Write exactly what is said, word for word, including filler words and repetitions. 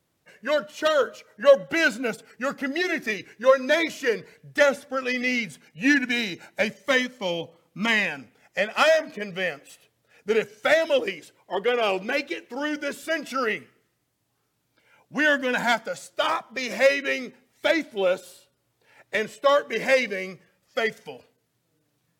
Your church, your business, your community, your nation desperately needs you to be a faithful man. And I am convinced that if families are going to make it through this century, we are going to have to stop behaving faithless and start behaving faithful.